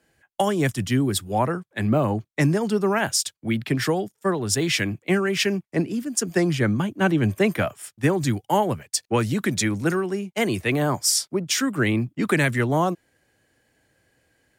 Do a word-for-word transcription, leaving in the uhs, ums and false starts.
All you have to do is water and mow, and they'll do the rest. Weed control, fertilization, aeration, and even some things you might not even think of. They'll do all of it, while you can do literally anything else. With TruGreen, you can have your lawn